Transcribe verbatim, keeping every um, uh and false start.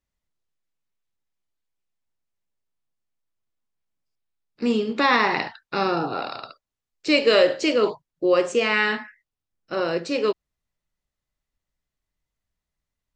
明白。呃，这个这个国家，呃，这个